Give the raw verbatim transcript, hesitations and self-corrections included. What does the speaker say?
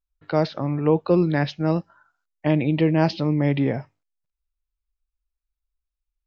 broadcast on local, national, and international media.